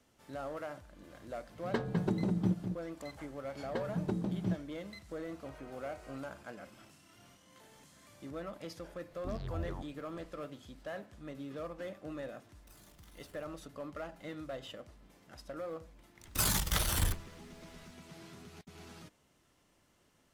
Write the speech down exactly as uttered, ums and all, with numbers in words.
la hora, la actual, pueden configurar la hora y también pueden configurar una alarma. Y bueno, esto fue todo con el higrómetro digital medidor de humedad. Esperamos su compra en BuyShop. Hasta luego.